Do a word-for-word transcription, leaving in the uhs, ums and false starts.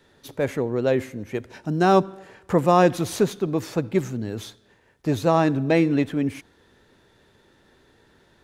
special relationship, and now provides a system of forgiveness designed mainly to ensure